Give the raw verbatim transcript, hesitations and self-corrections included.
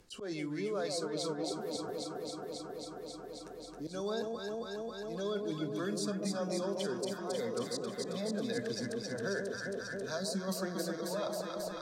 That's why you realize there was a war. You know what? You know what? When you burn something on the altar, it's fire. Don't stick your hand in there because it hurts. How's the offering going to go up?